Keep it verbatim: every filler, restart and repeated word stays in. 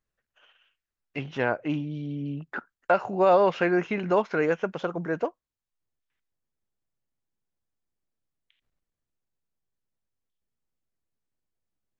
Y ya, ¿y has jugado Silent Hill dos? ¿Te lo llegaste a pasar completo?